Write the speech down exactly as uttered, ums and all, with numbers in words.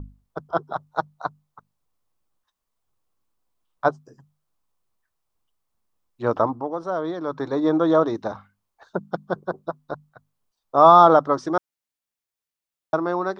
Ah, yo tampoco sabía, lo estoy leyendo ya ahorita. Ah, la próxima darme una